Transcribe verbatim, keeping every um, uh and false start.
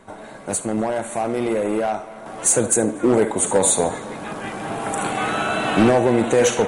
da smo moja familija i ja srcem uvek uz Kosovo. Mnogo mi teško